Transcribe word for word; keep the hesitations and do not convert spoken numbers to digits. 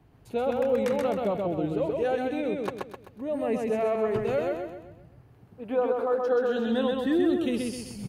Oh, you don't have cup holders. Oh, yeah, you do. Real nice to have right there. You do have a card charger in the middle, too, in case